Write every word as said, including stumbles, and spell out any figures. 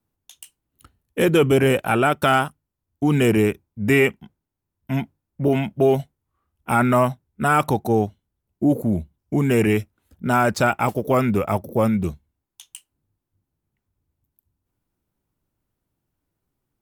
Edobere alaka unere dị mkpụmkpụ anọ n'akụkụ ukwu unere na-acha akwụkwọ ndụ akwụkwọ ndụ.